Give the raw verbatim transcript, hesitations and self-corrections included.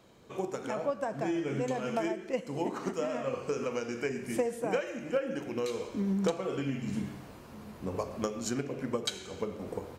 Kotaka Kotaka de la bimarate to kota la vanité c'est ça gagne gagne de kono campagne deux mille dix-huit non je n'ai pas pu battre campagne pourquoi